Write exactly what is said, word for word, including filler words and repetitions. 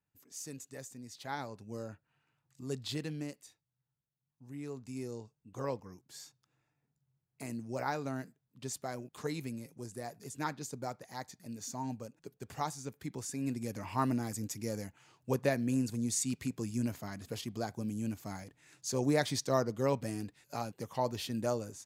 since Destiny's Child were legitimate, real deal girl groups. And what I learned just by craving it was that it's not just about the act and the song, but the, the process of people singing together, harmonizing together, what that means when you see people unified, especially black women unified. So we actually started a girl band. Uh, they're called the Shindellas.